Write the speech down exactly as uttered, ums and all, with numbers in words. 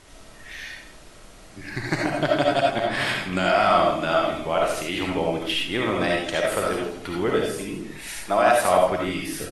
Não, não, embora seja um bom motivo, né? Quero fazer um tour assim, não é só por isso.